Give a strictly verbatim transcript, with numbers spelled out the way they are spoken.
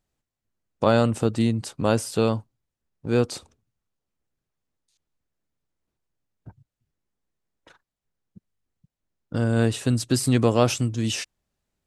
Bayern verdient Meister wird? Äh, ich finde es ein bisschen überraschend, wie